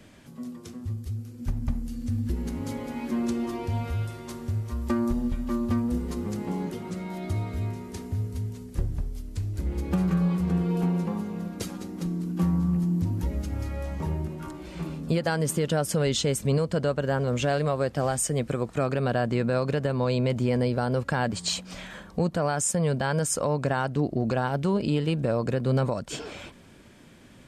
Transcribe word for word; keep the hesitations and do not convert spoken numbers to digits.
jedanaest je časova i šest minuta. Dobar dan vam želim. Ovo je talasanje prvog programa Radio Beograda. Moje ime je Dijana Ivanov-Kadić. U talasanju danas o gradu u gradu ili Beogradu na vodi.